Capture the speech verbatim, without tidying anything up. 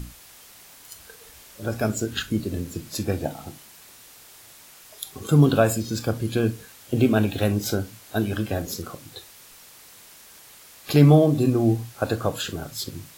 Das Ganze spielt in den siebziger Jahren. fünfunddreißigstes Kapitel, in dem eine Grenze an ihre Grenzen kommt. Clément Deneau hatte Kopfschmerzen.